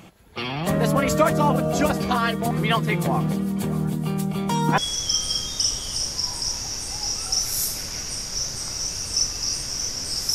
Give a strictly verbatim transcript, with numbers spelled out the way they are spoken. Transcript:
That's when he starts off with just time. We don't take walks.